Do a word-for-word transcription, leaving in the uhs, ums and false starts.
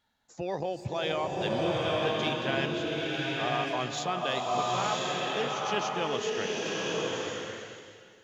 Four-hole playoff. They moved up the tee times uh, on Sunday. But Bob, this just illustrates